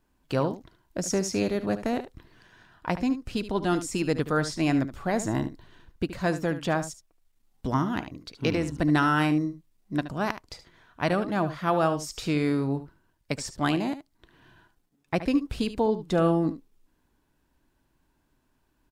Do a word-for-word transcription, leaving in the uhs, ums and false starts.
guilt associated with it. I think people don't see the diversity in the present because they're just blind. Mm. It is benign neglect. I don't know how else to explain it. I think people don't